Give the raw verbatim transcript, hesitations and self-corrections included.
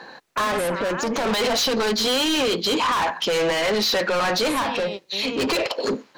Ah, minha filha, tu também já chegou de, de hacker, né? Já chegou lá de hacker. E que,